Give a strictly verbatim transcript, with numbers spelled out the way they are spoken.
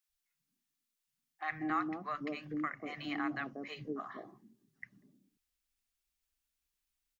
I'm not working for any other paper.